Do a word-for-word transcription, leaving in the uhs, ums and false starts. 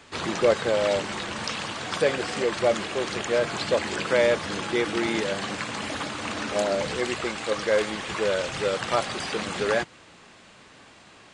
We've got a stainless steel drum filter here to stop the crabs and the debris and uh, everything from going into the, the pipe system of the ramp.